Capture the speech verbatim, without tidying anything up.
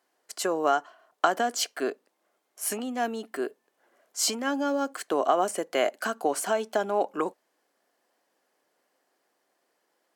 区長は足立区、杉並区、品川区と合わせて過去最多のろく